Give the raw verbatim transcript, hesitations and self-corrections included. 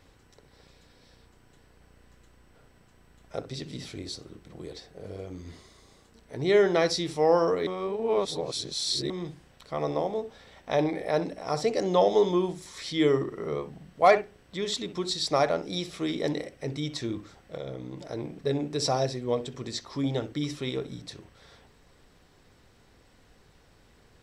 And bishop d three is a little bit weird. Um, and here knight c four uh, was, was kind of normal. And and I think a normal move here, uh, white usually puts his knight on e three and and d two, um, and then decides if you want to put his queen on b three or e two.